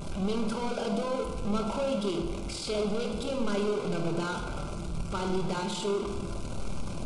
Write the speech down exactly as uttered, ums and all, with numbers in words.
ꯃꯤꯡꯊꯣꯜ ꯑꯗꯨ ꯃꯈꯣꯏꯒꯤ ꯁꯦꯜꯋꯦꯠꯀꯤ ꯃꯥꯌꯣꯛꯅꯕꯗ ꯄꯥꯂꯤꯗꯁꯨ